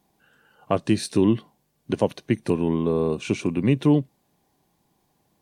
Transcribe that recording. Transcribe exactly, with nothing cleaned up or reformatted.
Artistul, de fapt pictorul Șușu Dumitru,